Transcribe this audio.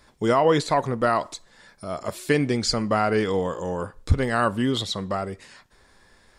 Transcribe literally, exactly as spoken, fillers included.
We're always talking about uh, offending somebody or, or putting our views on somebody.